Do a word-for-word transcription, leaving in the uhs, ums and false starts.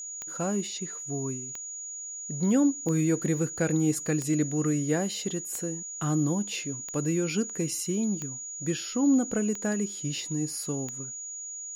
вздыхающей хвоей. Днем у ее кривых корней скользили бурые ящерицы, а ночью, под ее жидкой сенью, бесшумно пролетали хищные совы.